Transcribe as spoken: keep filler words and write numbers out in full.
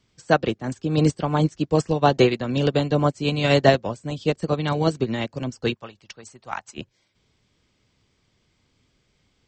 Sa britanskim ministrom vanjskih poslova Davidom Milibandom ocijenio je da je Bosna i Hercegovina u ozbiljnoj ekonomskoj i političkoj situaciji.